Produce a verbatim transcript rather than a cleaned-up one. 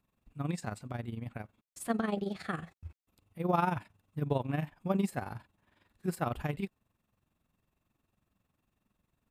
น้องนิสาสบายดีไหมครับสบายดีค่ะไอ้วาอย่าบอกนะว่านิสาคือสาวไทยที่